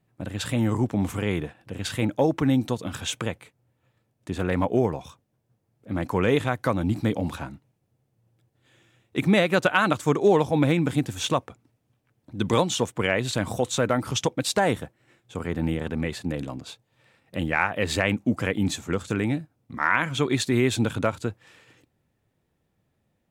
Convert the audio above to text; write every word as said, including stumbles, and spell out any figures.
Maar er is geen roep om vrede. Er is geen opening tot een gesprek. Het is alleen maar oorlog. En mijn collega kan er niet mee omgaan. Ik merk dat de aandacht voor de oorlog om me heen begint te verslappen. De brandstofprijzen zijn godzijdank gestopt met stijgen. Zo redeneren de meeste Nederlanders. En ja, er zijn Oekraïense vluchtelingen. Maar, zo is de heersende gedachte,